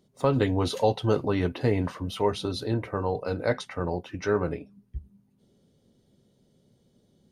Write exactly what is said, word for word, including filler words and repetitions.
Funding was ultimately obtained from sources internal and external to Germany.